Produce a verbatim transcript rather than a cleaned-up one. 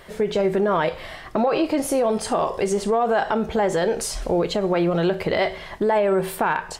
fridge overnight. And what you can see on top is this rather unpleasant, or whichever way you want to look at it, layer of fat.